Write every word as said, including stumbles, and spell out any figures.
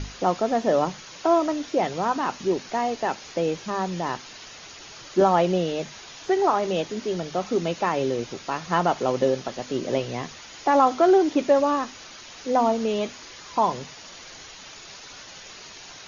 เราก็จะเสิร์ชว่าเออมันเขียนว่าแบบอยู่ใกล้กับสเตชันแบบร้อยเมตรซึ่งร้อยเมตรจริงๆมันก็คือไม่ไกลเลยถูกปะถ้าแบบเราเดินปกติอะไรเงี้ยแต่เราก็ลืมคิดไปว่าร้อยเมตรของ